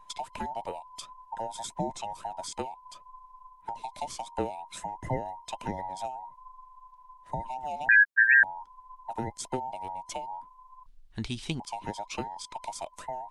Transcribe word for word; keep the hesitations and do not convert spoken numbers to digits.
Steve Kinderbert goes a sporting from the start, and he kisses babes from porn to kill his own. For he really without spending any tin, and he thinks he has a chance to kiss up for.